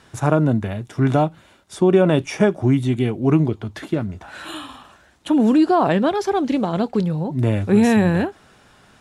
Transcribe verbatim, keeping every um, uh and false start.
살았는데 둘 다 소련의 최고위직에 오른 것도 특이합니다. 좀 우리가 알만한 사람들이 많았군요. 네, 맞습니다. 예.